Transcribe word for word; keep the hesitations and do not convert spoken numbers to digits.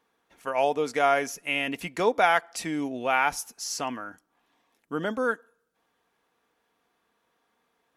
for all those guys. And if you go back to last summer, remember